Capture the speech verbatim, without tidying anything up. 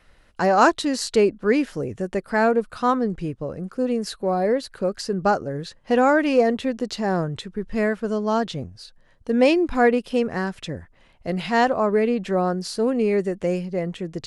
I ought to state briefly that the crowd of common people, including squires, cooks, and butlers, had already entered the town to prepare for the lodgings. The main party came after, and had already drawn so near that they had entered the